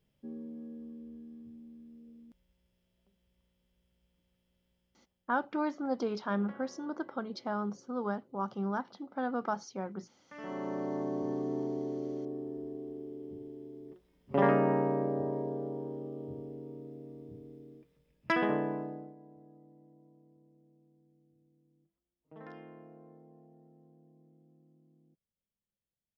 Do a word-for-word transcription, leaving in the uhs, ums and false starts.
Outdoors in the daytime, a person with a ponytail and silhouette walking left in front of a bus yard was